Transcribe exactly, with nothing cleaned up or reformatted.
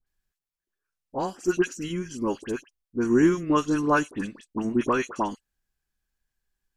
After the fuse melted, the room was enlightened only by a con.